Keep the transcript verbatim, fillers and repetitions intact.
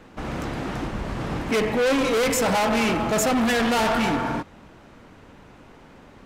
कि कोई एक सहाबी, कसम है अल्लाह की,